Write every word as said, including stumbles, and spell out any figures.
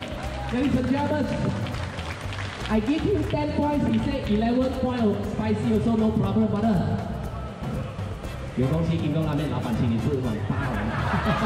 Ladies and gentlemen, I give him ten points, he said eleven points of spicy also no problem, brother. 有东西金工拉面老板请你吃一碗大碗。